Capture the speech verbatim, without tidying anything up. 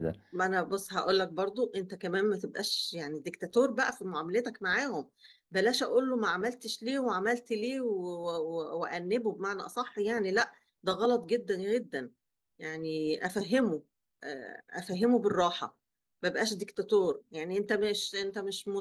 ده. ما انا بص هقول لك برضو، انت كمان ما تبقاش يعني ديكتاتور بقى في معاملتك معاهم. بلاش اقول له ما عملتش ليه وعملت ليه و- و- وانبه بمعنى اصح، يعني لا، ده غلط جدا جدا. يعني افهمه، آه، افهمه بالراحة. ما بقاش ديكتاتور. يعني انت مش انت مش